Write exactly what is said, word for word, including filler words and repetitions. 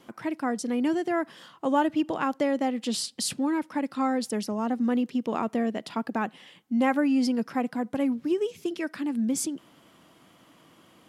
credit cards. And I know that there are a lot of people out there that are just sworn off credit cards. There's a lot of money people out there that talk about never using a credit card, but I really think you're kind of missing